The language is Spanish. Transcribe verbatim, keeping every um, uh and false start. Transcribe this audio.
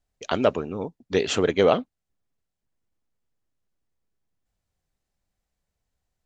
Anda, pues no. ¿De, sobre qué va?